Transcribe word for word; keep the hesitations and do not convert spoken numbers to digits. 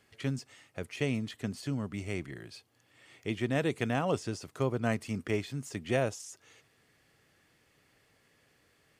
have changed consumer behaviors. A genetic analysis of COVID nineteen patients suggests